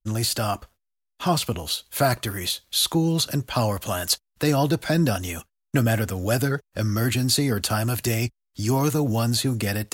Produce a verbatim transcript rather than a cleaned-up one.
stop. Hospitals, factories, schools, and power plants, they all depend on you. No matter the weather, emergency, or time of day, you're the ones who get it